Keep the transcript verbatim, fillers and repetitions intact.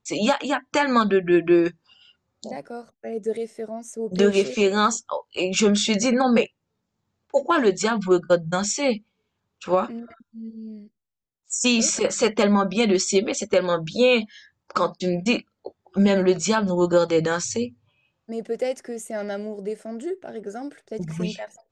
Il y a, il y a tellement de, de, de, D'accord. Ouais, de référence au de péché. références. Et je me suis dit, non, mais pourquoi le diable vous regarde danser? Tu vois? Mm, mm. Si Ok. c'est c'est tellement bien de s'aimer, c'est tellement bien quand tu me dis, même le diable nous regardait danser. Mais peut-être que c'est un amour défendu, par exemple. Peut-être que c'est une Oui. personne